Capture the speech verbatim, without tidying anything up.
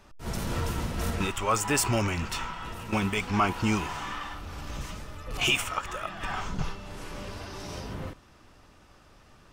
It was this moment when Big Mike knew he fucked up.